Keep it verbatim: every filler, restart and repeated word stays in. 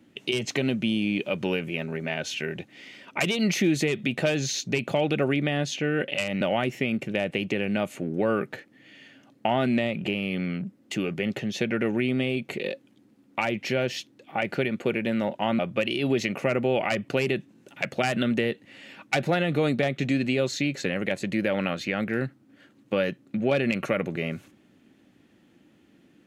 it's going to be Oblivion Remastered. I didn't choose it because they called it a remaster, and I think that they did enough work on that game to have been considered a remake. I just, I couldn't put it in the, on the, but it was incredible. I played it, I platinumed it. I plan on going back to do the D L C because I never got to do that when I was younger, but what an incredible game.